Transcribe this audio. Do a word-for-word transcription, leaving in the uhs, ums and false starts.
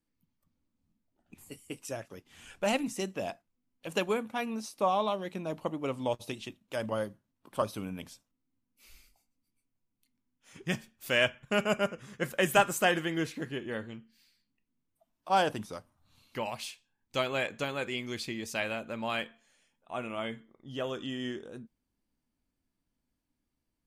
Exactly. But having said that, if they weren't playing this style, I reckon they probably would have lost each game by close to an innings. Yeah, fair. if, is that the state of English cricket, you reckon? I think so. Gosh, don't let don't let the English hear you say that. They might, I don't know, yell at you.